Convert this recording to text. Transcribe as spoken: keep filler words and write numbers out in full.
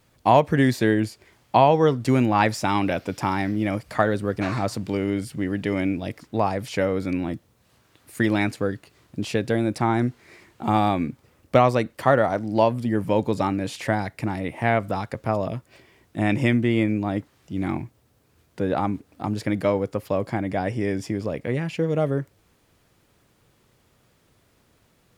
all producers, all were doing live sound at the time. You know, Carter was working on House of Blues. We were doing like live shows and like freelance work and shit during the time. Um, but I was like, Carter, I love your vocals on this track. Can I have the acapella? And him being like, you know, the I'm I'm just gonna go with the flow kind of guy he is. He was like, oh yeah, sure, whatever.